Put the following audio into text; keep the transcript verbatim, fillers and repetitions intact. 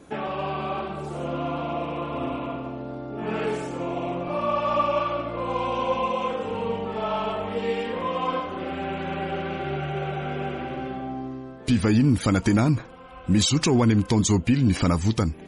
Mpivahiny ny fanantenana mizotra ho any amin'ny taonjobily ny fanavotana.